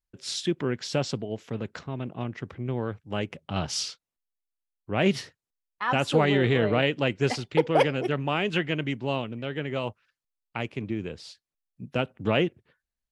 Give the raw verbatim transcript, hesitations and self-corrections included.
it's super accessible for the common entrepreneur like us, right? Absolutely. That's why you're here, right? Like this is people are going to, their minds are going to be blown and they're going to go, I can do this. That right?